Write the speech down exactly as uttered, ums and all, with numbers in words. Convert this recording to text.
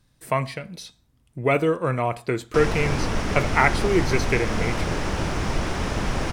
functions, whether or not those proteins have actually existed in nature.